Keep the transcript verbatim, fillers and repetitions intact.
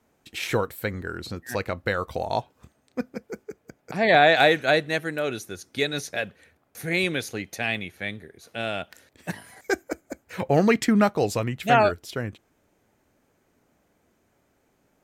short fingers. It's like a bear claw. I, I, I, I'd never noticed this. Guinness had famously tiny fingers. Uh, Only two knuckles on each now, finger. It's strange.